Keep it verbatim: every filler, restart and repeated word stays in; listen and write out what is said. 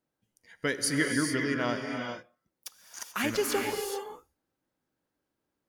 But so you're you're really not I you're not just don't